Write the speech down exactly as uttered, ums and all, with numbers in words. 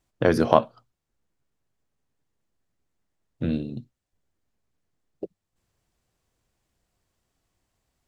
要一直画。嗯，